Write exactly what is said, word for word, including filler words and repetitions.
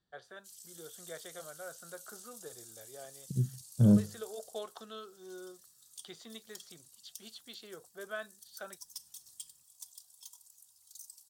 dersen biliyorsun gerçek Ömerler aslında Kızılderililer. Yani evet. Dolayısıyla o korkunu e, kesinlikle sil. Hiçbir hiçbir şey yok ve ben sana